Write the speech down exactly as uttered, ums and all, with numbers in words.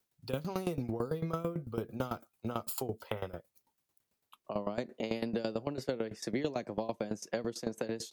Definitely in worry mode, but not not full panic. All right, and uh, the Hornets had a severe lack of offense ever since that his,